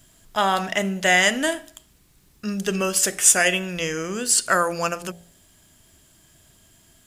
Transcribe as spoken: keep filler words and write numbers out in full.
Um, and then the most exciting news, or one of the